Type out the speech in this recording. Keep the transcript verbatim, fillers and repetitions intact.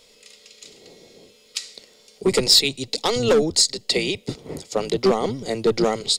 We can see it unloads the tape from the drum, and the drum